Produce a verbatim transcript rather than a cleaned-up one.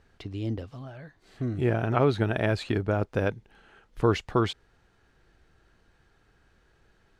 to the end of a letter. Hmm. Yeah, and I was going to ask you about that first person.